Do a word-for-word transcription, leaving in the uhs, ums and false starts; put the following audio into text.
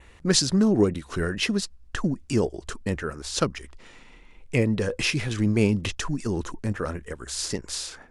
Missus Milroy declared she was too ill to enter on the subject, and uh, she has remained too ill to enter on it ever since.